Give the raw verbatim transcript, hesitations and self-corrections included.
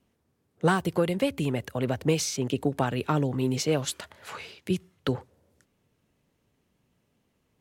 Laatikoiden vetimet olivat messinki, kupari, alumiiniseosta. Voi vittu.